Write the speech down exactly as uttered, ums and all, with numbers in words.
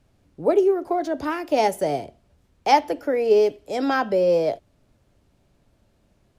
Where do you record your podcast at? At the crib, in my bed.